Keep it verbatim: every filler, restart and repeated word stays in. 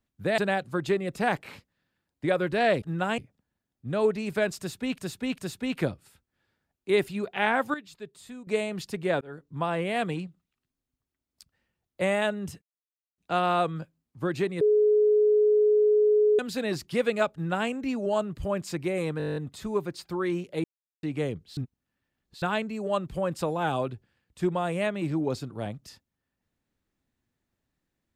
Then at Virginia Tech the other day, nine, no defense to speak, to speak, to speak of. If you average the two games together, Miami and um, Virginia, Clemson is giving up ninety-one points a game in two of its three A C C games. ninety-one points allowed to Miami, who wasn't ranked.